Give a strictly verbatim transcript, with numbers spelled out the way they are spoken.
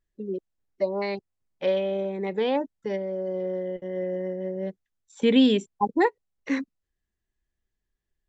ماشي. تمام. آه نبات آه سيريس، عارفة؟